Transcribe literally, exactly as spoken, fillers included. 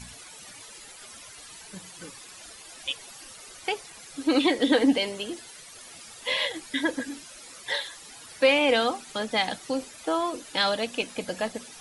Sí, lo entendí. Pero, o sea, justo ahora que, que tocas